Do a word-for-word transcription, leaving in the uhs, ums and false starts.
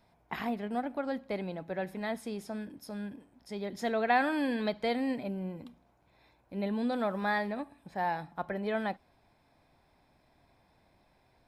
Ay, no recuerdo el término, pero al final sí, son, son se, se lograron meter en, en, en el mundo normal, ¿no? O sea, aprendieron a...